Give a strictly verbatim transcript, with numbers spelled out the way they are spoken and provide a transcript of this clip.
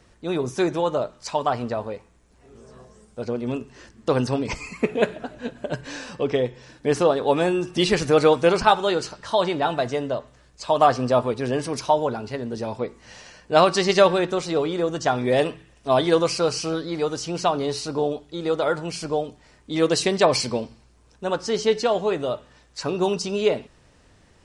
拥有最多的超大型教会。德州，你们都很聪明。OK， 没错，我们的确是德州，德州差不多有靠近两百间的超大型教会，就人数超过两千人的教会。然后这些教会都是有一流的讲员啊，一流的设施，一流的青少年事工，一流的儿童事工，一流的宣教事工。那么这些教会的成功经验